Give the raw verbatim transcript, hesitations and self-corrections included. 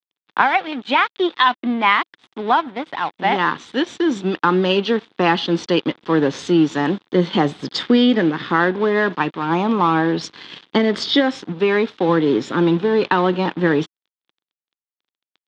All right, we have Jackie up next. Love this outfit. Yes, this is a major fashion statement for the season. It has the tweed and the hardware by Brian Lars, and it's just very forties. I mean, very elegant, very